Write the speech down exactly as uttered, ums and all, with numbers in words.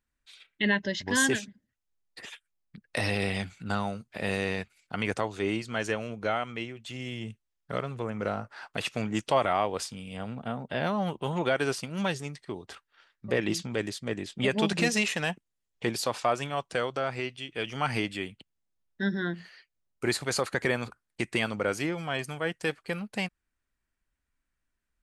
É na Você, Toscana? é, não, é, amiga, talvez, mas é um lugar meio de, agora eu não vou lembrar, mas tipo um litoral, assim, é um, é um, é um, uns lugares assim, um mais lindo que o outro. Ok, Belíssimo, belíssimo, belíssimo. E eu é vou tudo que ver. existe, né? Eles só fazem hotel da rede, é de uma rede aí. Uhum. Por isso que o pessoal fica querendo que tenha no Brasil, mas não vai ter porque não tem.